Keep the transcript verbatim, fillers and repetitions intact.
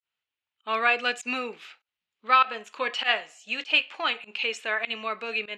All right, let's move. Robbins, Cortez, you take point in case there are any more boogeymen